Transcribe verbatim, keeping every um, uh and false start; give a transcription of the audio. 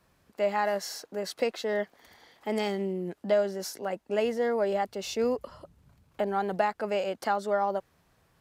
they had us this picture, and then there was this like laser where you had to shoot, and on the back of it, it tells where all the